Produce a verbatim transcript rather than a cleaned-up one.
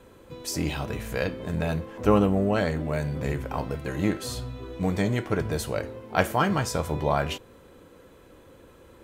see how they fit, and then throw them away when they've outlived their use. Montaigne put it this way: I find myself obliged